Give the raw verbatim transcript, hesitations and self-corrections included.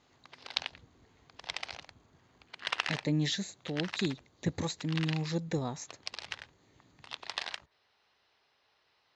Это не жестокий, ты просто меня уже даст.